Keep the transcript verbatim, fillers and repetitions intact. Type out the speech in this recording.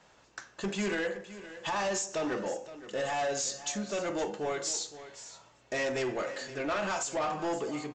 computer has Thunderbolt. It has two Thunderbolt ports, and they work. They're not hot swappable, but you can